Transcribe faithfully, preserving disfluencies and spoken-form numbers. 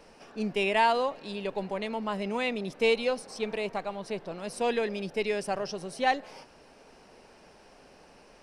integrado y lo componemos más de nueve ministerios. Siempre destacamos esto, no es solo el Ministerio de Desarrollo Social.